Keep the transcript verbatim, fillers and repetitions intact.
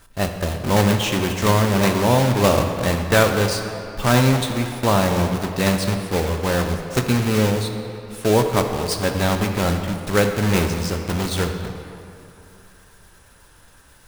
At that moment she was drawing on a long glove, and doubtless pining to be flying over the dancing floor where, with clicking heels, four couples had now begun to thread the mazes of the mazurka.